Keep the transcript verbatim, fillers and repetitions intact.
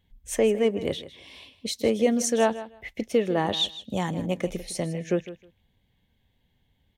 sayılabilir. İşte yanı sıra Jüpiter'ler, yani negatif üzerine